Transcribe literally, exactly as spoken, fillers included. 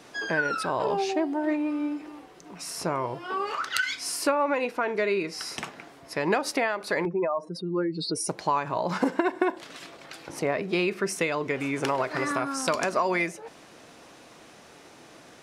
And it's all shimmery. So, so many fun goodies. So no stamps or anything else. This was literally just a supply haul. So yeah, yay for sale goodies and all that kind of stuff. So as always,